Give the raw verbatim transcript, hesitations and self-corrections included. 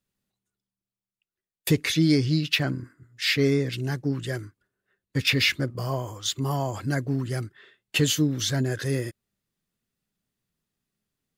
فکری هیچم شعر نگویم، به چشم باز ماه نگویم که زو زنقه